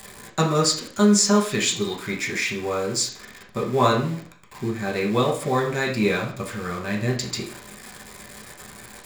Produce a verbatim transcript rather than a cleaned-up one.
A most unselfish little creature she was, but one who had a well-formed idea of her own identity.